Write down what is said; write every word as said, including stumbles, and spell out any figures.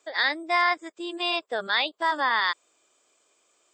アンダーズティメートマイパワー